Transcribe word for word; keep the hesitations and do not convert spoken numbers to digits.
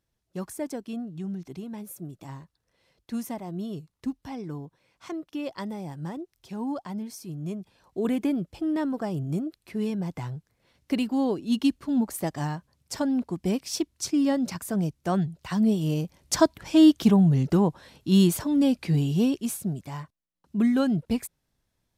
역사적인 유물들이 많습니다. 두 사람이 두 팔로 함께 안아야만 겨우 안을 수 있는 오래된 팽나무가 있는 교회 마당, 그리고 이기풍 목사가 천구백십칠 년 작성했던 당회의 첫 회의 기록물도 이 성내 교회에 있습니다. 물론 백